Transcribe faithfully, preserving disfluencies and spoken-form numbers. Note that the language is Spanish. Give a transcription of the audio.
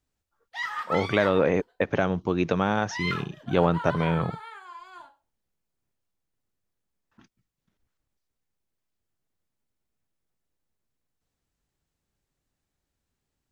O claro, eh, esperarme un poquito más y, y aguantarme.